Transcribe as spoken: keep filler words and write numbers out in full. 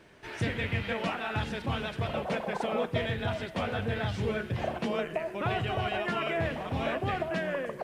Siente que te guarda las espaldas cuando enfrente solo tienes las espaldas de la suerte. A muerte, porque yo voy a muerte, a muerte.